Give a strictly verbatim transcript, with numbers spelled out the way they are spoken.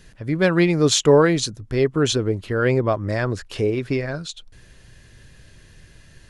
Have you been reading those stories that the papers have been carrying about Mammoth Cave, he asked.